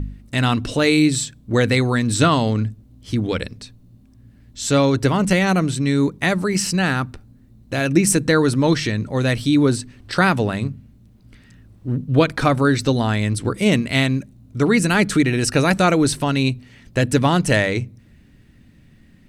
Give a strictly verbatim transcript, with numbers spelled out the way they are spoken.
And on plays where they were in zone, he wouldn't. So Davante Adams knew every snap that at least that there was motion or that he was traveling, what coverage the Lions were in. And the reason I tweeted it is because I thought it was funny that Davante